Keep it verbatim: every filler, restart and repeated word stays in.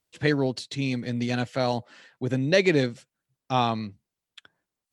payroll team in the N F L with a negative um,